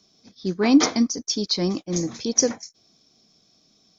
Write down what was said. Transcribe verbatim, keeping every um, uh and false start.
He went into teaching in the Peterborough